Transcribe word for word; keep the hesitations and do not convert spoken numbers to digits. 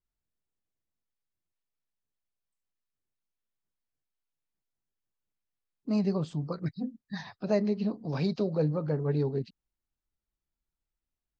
नहीं देखो सुपरमैन पता है, लेकिन वही तो गड़बड़ गड़बड़ी हो गई थी.